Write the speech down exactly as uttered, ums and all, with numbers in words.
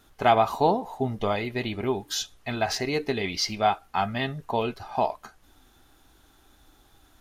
Trabajó junto a Avery Brooks en la serie televisiva A Man Called Hawk.